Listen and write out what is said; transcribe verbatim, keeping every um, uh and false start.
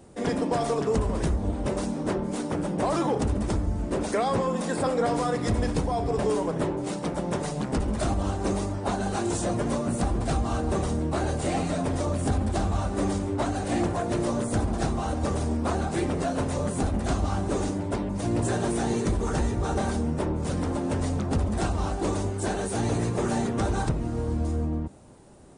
తుపాకుల దూరమని అడుగు. గ్రామం నుంచి సంగ్రామానికి ఇన్ని తుపాకుల దూరమని.